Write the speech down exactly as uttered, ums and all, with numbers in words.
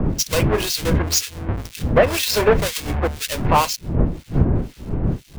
Languages are different. Languages are different when you put impossible.